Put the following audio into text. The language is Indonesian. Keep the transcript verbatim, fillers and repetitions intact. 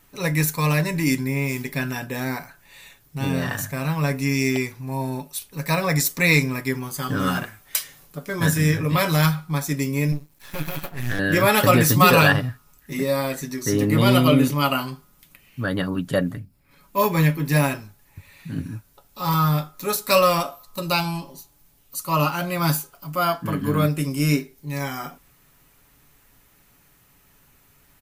lagi sekolahnya di ini di Kanada. Nah, yeah. sekarang lagi mau sekarang lagi spring, lagi mau summer. Oh. Tapi masih lumayan lah, masih dingin. Gimana kalau di Semarang? Ya. Iya, sejuk-sejuk. Gimana kalau di Semarang? Banyak hujan deh. Oh, banyak hujan. Hmm. Uh, terus kalau tentang sekolahan nih, Mas, apa perguruan hmm. tinggi? Ya.